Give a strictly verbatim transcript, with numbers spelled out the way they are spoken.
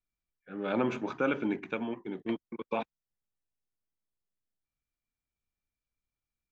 يعني انا مش مختلف ان الكتاب ممكن يكون كله صح.